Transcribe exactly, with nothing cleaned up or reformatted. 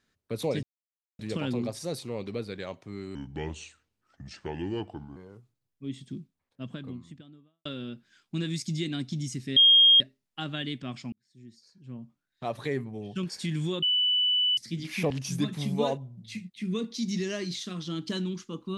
De toute façon, elle est devenue Sans la importante go. grâce à ça. Sinon, de base, elle est un peu. Euh, bah, c'est une supernova, quoi. Mais, euh, Oui, c'est tout. Après, bon, comme. Supernova, euh, on a vu ce qu'ils disent. Hein, Kid, il s'est fait avaler par Shanks. C'est juste, genre. Après, bon. Shanks, tu le vois, c'est ridicule. Shanks utilise des pouvoirs. Tu vois, tu, tu vois Kid, il est là, il charge un canon, je sais pas quoi.